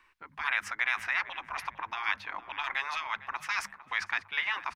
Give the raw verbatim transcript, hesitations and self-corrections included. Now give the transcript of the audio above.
париться, греться. Я буду просто продавать ее. Буду организовывать процесс, поискать клиентов,